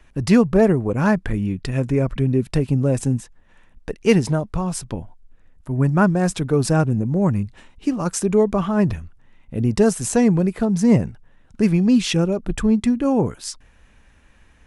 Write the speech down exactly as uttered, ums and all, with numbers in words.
A deal better would I pay you to have the opportunity of taking lessons, but it is not possible. For when my master goes out in the morning, he locks the door behind him, and he does the same when he comes in, leaving me shut up between two doors.